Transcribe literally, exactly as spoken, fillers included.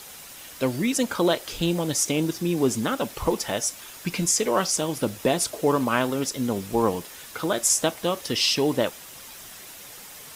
The reason Colette came on the stand with me was not a protest. We consider ourselves the best quarter milers in the world. Colette stepped up to show that